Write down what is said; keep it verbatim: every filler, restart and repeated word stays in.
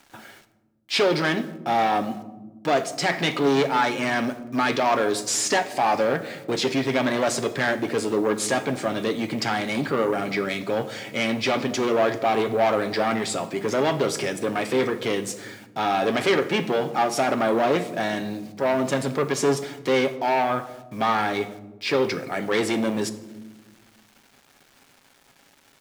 children, um, but technically I am my daughter's stepfather, which if you think I'm any less of a parent because of the word step in front of it, you can tie an anchor around your ankle and jump into a large body of water and drown yourself, because I love those kids. They're my favorite kids. Uh, they're my favorite people outside of my wife, and for all intents and purposes, they are my children. I'm raising them as